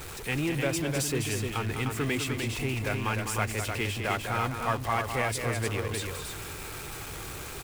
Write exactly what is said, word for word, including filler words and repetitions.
Any investment decision on the information contained on mining stock education dot com, our podcast, or videos.